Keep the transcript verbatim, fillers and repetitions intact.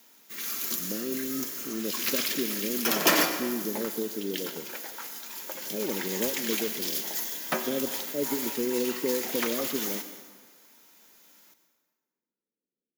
Nine interception random series in all sorts of real local. I don't want to go with that, and they go somewhere. Now the argument would say, well, let's go somewhere else and